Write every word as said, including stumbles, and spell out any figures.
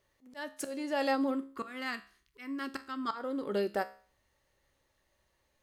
एकदां चली जाल्या म्हूण कळल्यार तेन्ना ताका मारून उडयतात.